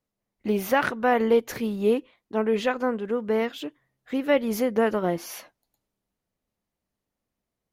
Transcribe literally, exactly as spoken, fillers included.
Les arbalétriers, dans le jardin de l'auberge, rivalisaient d'adresse.